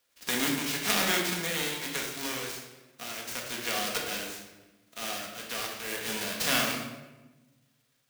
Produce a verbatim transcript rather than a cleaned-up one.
They moved from Chicago to Maine because Lois uh, accepted a job as uh, a doctor in that town.